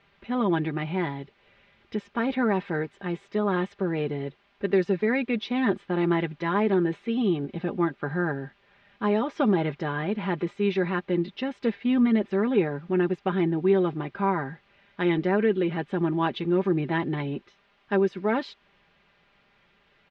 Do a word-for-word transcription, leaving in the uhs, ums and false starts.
pillow under my head. Despite her efforts, I still aspirated, but there's a very good chance that I might have died on the scene if it weren't for her. I also might have died had the seizure happened just a few minutes earlier when I was behind the wheel of my car. I undoubtedly had someone watching over me that night. I was rushed